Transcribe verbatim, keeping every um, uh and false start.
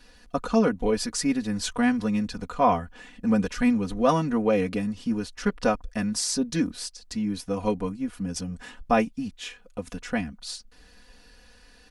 A colored boy succeeded in scrambling into the car, and when the train was well underway again, he was tripped up and seduced, to use the hobo euphemism, by each of the tramps.